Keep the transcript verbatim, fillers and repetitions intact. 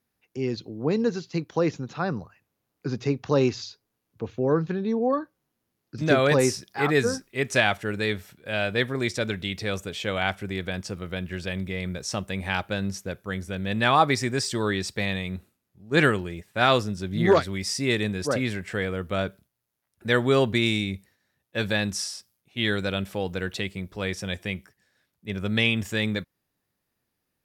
is when does this take place in the timeline? Does it take place before Infinity War? Does it no, take place it's after? it is it's after. They've uh, they've released other details that show after the events of Avengers Endgame that something happens that brings them in. Now, obviously, this story is spanning literally thousands of years. Right. We see it in this right. teaser trailer, but there will be events here that unfold that are taking place, and I think you know the main thing that